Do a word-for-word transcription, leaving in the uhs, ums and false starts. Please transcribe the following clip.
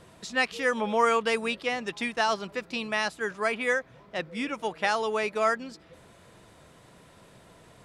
This next year, Memorial Day weekend, the two thousand fifteen Masters right here at beautiful Callaway Gardens.